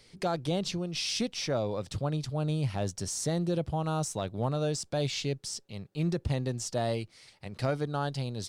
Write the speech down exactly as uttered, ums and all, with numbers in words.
Gargantuan shit show of twenty twenty has descended upon us like one of those spaceships in Independence Day, and COVID nineteen has